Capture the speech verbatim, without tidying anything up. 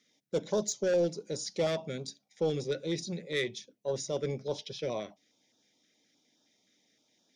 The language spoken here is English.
The Cotswold Escarpment forms the eastern edge of southern Gloucestershire.